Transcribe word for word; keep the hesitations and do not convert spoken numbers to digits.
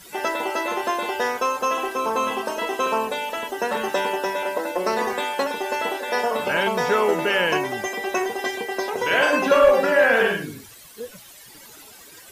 Banjo Ben. Banjo Ben.